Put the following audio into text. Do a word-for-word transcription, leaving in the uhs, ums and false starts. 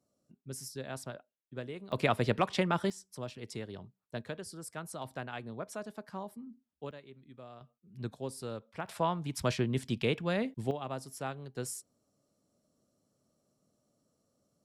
müsstest du erstmal überlegen, okay, auf welcher Blockchain mache ich es? Zum Beispiel Ethereum. Dann könntest du das Ganze auf deiner eigenen Webseite verkaufen oder eben über eine große Plattform, wie zum Beispiel Nifty Gateway, wo aber sozusagen das